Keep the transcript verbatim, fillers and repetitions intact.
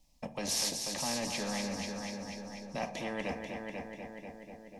It was kind of during that period of